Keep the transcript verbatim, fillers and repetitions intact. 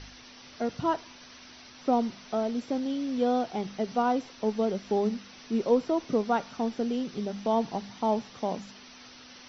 Apart from a listening ear and advice over the phone, we also provide counselling in the form of house calls